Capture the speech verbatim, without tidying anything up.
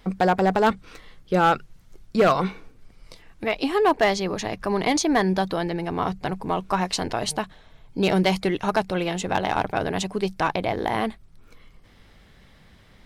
pälä, pälä, pälä. Ja joo. Okei, ihan nopea sivuseikka. Mun ensimmäinen tatuointi, minkä mä oon ottanut, kun mä oon ollut kahdeksantoista, niin on tehty, hakattu liian syvälle ja arpeutunut ja se kutittaa edelleen.